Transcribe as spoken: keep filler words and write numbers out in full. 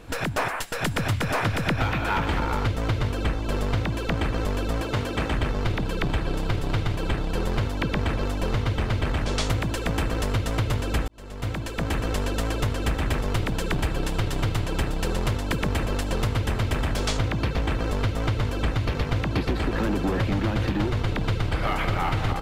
Is this the kind of work you'd like to do?